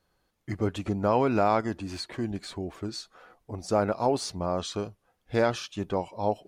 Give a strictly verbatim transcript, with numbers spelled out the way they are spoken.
Über die genaue Lage dieses Königshofes und seine Ausmaße herrscht jedoch auch